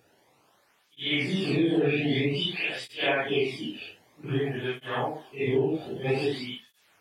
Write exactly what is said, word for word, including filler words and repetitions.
Il existe une œnologie génétique classique agrégétique, l'une de dominante et l'autre récessive.